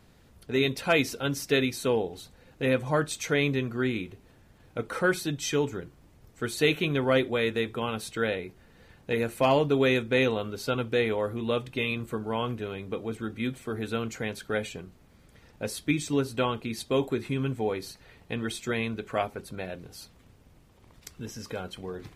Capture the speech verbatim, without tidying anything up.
They entice unsteady souls. They have hearts trained in greed. Accursed children. Forsaking the right way, they've gone astray. They have followed the way of Balaam, the son of Beor, who loved gain from wrongdoing, but was rebuked for his own transgression. A speechless donkey spoke with human voice and restrained the prophet's madness. This is God's word.